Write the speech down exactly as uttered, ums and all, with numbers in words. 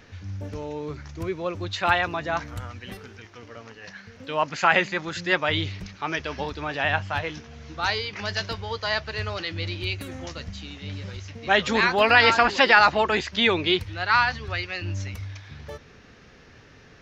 तो तू भी बोल, कुछ आया मज़ा? हाँ बिल्कुल बिल्कुल, बड़ा मज़ा आया। तो अब साहिल से पूछते हैं भाई, हमें तो बहुत मज़ा आया। साहिल भाई मज़ा तो बहुत आया, पर इन्होंने मेरी एक भी फोटो अच्छी नहीं रही है भाई। भाई झूठ बोल रहा है, ये सबसे ज़्यादा फोटो इसकी होंगी। नाराज हूँ भाई मैं इनसे।